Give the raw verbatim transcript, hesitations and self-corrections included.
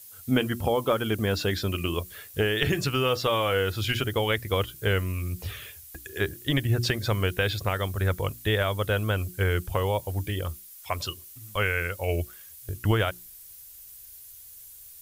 Men vi prøver at gøre det lidt mere sexet, end det lyder. Øh, indtil videre, så, øh, så synes jeg, det går rigtig godt. Øhm, øh, en af de her ting, som Dasha snakker om på det her bånd, det er, hvordan man øh, prøver at vurdere fremtiden. Mm. Øh, og øh, du og jeg